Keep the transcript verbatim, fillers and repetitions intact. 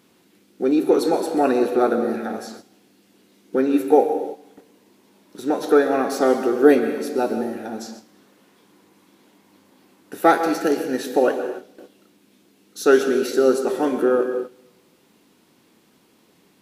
when you've got as much money as Vladimir has, when you've got as much going on outside the ring as Vladimir has, the fact he's taking this fight shows me he still has the hunger